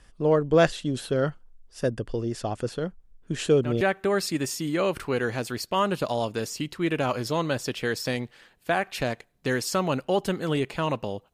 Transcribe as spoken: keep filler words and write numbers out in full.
"Lord bless you, sir," said the police officer, who showed now, me... Now, Jack Dorsey, the C E O of Twitter, has responded to all of this. He tweeted out his own message here saying, "Fact check, there is someone ultimately accountable.